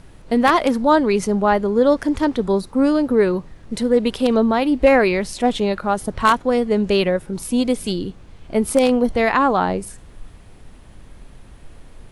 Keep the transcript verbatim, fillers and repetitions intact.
And that is one reason why the little contemptibles grew and grew until they became a mighty barrier stretching across the pathway of the invader from sea to sea, and saying with their allies,